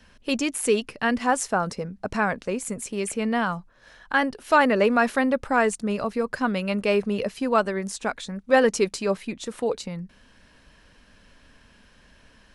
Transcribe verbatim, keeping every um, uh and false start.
He did seek and has found him, apparently, since he is here now. And finally, my friend apprised me of your coming and gave me a few other instructions relative to your future fortune.